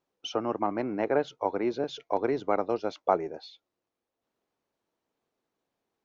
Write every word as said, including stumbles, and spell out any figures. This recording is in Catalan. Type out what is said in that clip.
Són normalment negres o grises o gris verdoses pàl·lides.